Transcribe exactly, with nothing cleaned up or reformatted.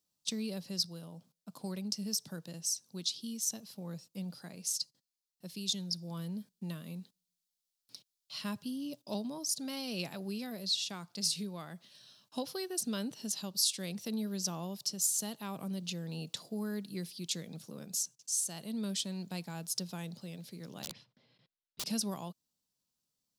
of his will, according to his purpose, which he set forth in Christ. Ephesians one nine. Happy almost May. We are as shocked as you are. Hopefully this month has helped strengthen your resolve to set out on the journey toward your future influence, set in motion by God's divine plan for your life. Because we're all